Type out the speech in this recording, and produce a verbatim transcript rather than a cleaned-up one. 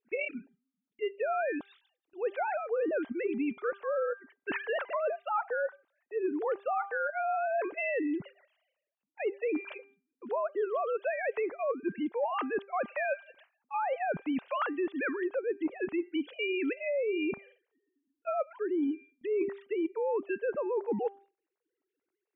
Team, it does, which I would maybe prefer. On soccer, it is more soccer, uh, and I think, well, here's what I'll say, I think of the people on this podcast, I have the fondest memories of it because it became a, a pretty big staple just as a local